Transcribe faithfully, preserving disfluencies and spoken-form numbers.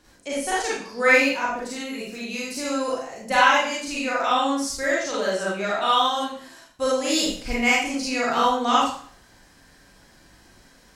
it's such a great opportunity for you to dive into your own spiritualism, your own belief, connecting to your own love.